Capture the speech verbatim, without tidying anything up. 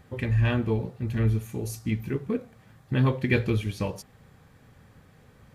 can handle in terms of full speed throughput, and I hope to get those results.